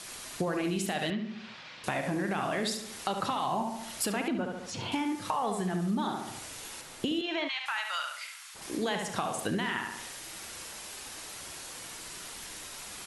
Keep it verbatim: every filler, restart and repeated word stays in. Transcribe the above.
four ninety-seven, five hundred dollars a call. So if I can book ten calls in a month, even if I book less calls than that,